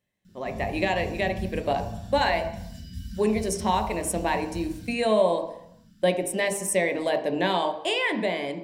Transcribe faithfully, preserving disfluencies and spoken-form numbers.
like that. You gotta you gotta keep it a buck. But when you're just talking to somebody, do you feel like it's necessary to let them know? And Ben,